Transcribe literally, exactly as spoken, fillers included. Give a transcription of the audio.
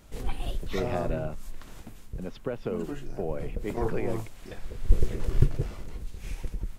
They had a an espresso boy, basically. Oh, a, yeah.